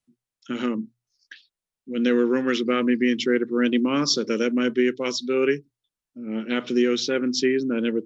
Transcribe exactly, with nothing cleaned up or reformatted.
Um, when there were rumors about me being traded for Randy Moss, I thought that might be a possibility. Uh, after the oh seven season, I never